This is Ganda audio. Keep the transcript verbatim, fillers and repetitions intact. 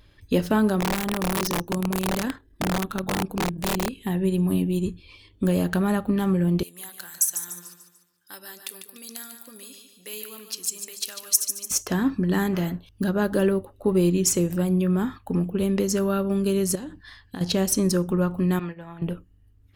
Yafa nga munaana omwezi ogw'omwenda mu mwaka gwa nkumi bbiri abiri mu ebiri nga yakamala ku Namulondo emyaka nsanvu. Abantu nkumi na nkumi beeyiwa mu kizimbe kya Westminster mu London nga baagala okukuba eriiso ebivannyuma ku mukulembeze wa Bungereza akyasinze okulwa ku Namulondo.